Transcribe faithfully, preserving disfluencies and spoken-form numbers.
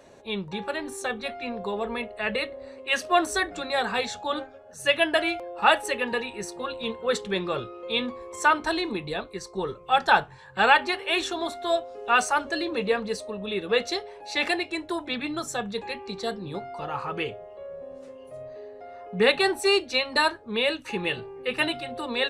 in different subject in government aided sponsored junior high school, secondary, higher secondary school in West Bengal in Santali medium school। অর্থাৎ রাজ্যের এই সমস্ত Santali medium যে স্কুলগুলি রয়েছে সেখানে কিন্তু বিভিন্ন সাবজেক্টের টিচার নিয়োগ করা হবে। ভ্যাকেন্সি জেন্ডার মেল ফিমেল, এখানে কিন্তু মেল